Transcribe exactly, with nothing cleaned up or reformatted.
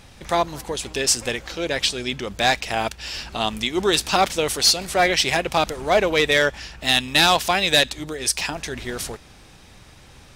The problem, of course, with this is that it could actually lead to a back cap. Um, the Uber is popped, though, for Sunfraga. She had to pop it right away there, and now finally that Uber is countered here for